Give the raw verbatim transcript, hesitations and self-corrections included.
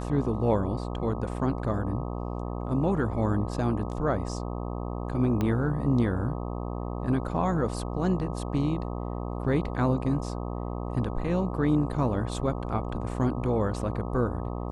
through the laurels toward the front garden, a motor horn sounded thrice, coming nearer and nearer, and a car of splendid speed, great elegance, and a pale green color swept up to the front doors like a bird,